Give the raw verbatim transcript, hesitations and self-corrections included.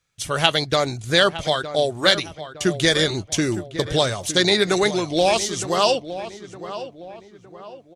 for having done their part already to get into the playoffs. They need a New England loss as well.